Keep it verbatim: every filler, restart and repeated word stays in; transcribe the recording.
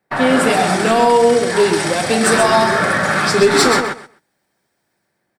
They have no really weapons at all, so they just